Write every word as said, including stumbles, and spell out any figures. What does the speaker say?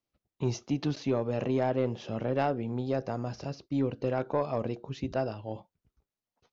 Instituzio berriaren sorrera bi mila hamazazpi urterako aurreikusita dago.